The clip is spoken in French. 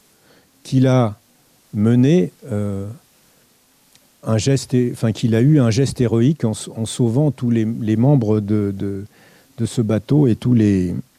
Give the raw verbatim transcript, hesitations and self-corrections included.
qu'il a mené euh, un geste, enfin qu'il a eu un geste héroïque en, en sauvant tous les, les membres de, de, de ce bateau et tous les,